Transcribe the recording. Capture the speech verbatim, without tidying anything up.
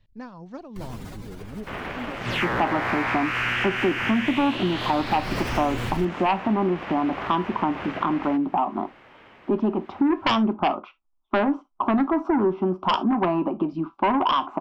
Now, run along with publication. The state principles in the chiropractic approach and address and understand the consequences on brain development. They take a two-pronged approach. First, clinical solutions taught in a way that gives you full access